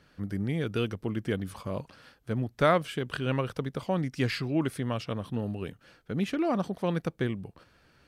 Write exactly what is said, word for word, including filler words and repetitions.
המדיני, הדרג הפוליטי הנבחר, ומוטב שבחירי מערכת הביטחון יתיישרו לפי מה שאנחנו אומרים. ומי שלא, אנחנו כבר נטפל בו.